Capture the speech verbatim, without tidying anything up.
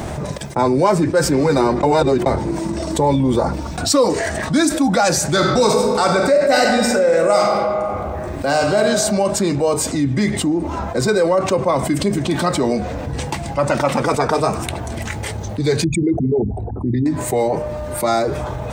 and once the person win am, why don't you turn loser? So these two guys, they both as they take tie this uh, rap, na a very small thing, but e big too. They say they want chop am fifteen fifteen. Count your own. Kata kata kata kata. If they teach you, make you know. Three, four, five,